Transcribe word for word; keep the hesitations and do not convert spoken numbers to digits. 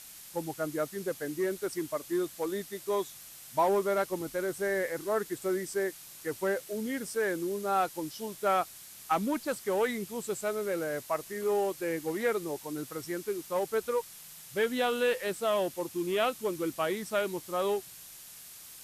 como candidato independiente, sin partidos políticos, va a volver a cometer ese error que usted dice que fue unirse en una consulta a muchas que hoy incluso están en el partido de gobierno con el presidente Gustavo Petro? ¿Ve viable esa oportunidad cuando el país ha demostrado